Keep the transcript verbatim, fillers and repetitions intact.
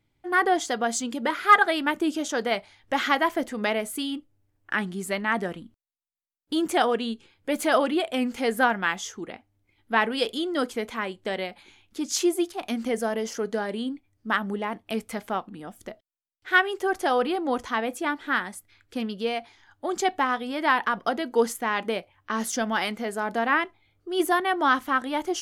نداشته باشین که به هر قیمتی که شده به هدفتون برسین، انگیزه ندارین. این تئوری به تئوری انتظار مشهوره و روی این نکته تاکید داره که چیزی که انتظارش رو دارین معمولاً اتفاق میفته. همینطور تئوری مرتبطی هم هست که میگه اون چه بقیه در ابعاد گسترده از شما انتظار دارن، میزان موفقیتش